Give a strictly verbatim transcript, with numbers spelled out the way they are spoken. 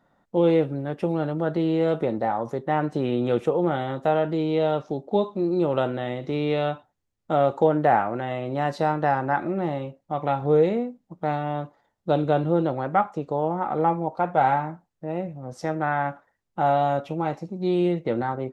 Ôi, nói chung là nếu mà đi ờ, biển đảo Việt Nam thì nhiều chỗ, mà ta đã đi ờ, Phú Quốc cũng nhiều lần này, đi ờ, ờ, Côn Đảo này, Nha Trang, Đà Nẵng này, hoặc là Huế, hoặc là gần gần hơn ở ngoài Bắc thì có Hạ Long hoặc Cát Bà. Đấy, xem là ờ, chúng mày thích đi điểm nào thì